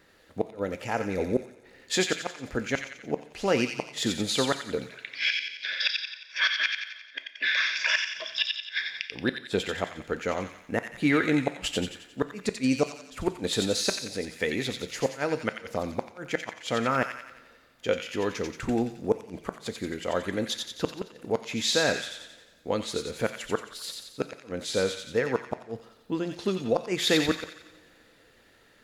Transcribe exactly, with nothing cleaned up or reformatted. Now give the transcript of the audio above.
won her an Academy Award. Sister Helen projected was played by Susan Sarandon. The real Sister Helen Prejean, now here in Boston, ready to be the last witness in the sentencing phase of the trial of marathon bomber Jacques Sarnaik. Judge George O'Toole weighing prosecutors' arguments to limit what she says. Once the defense rests, the government says their rebuttal will include what they say were